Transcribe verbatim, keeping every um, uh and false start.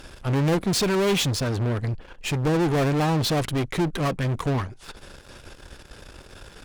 Under no consideration, says Morgan, should Beauregard allow himself to be cooped up in Corinth.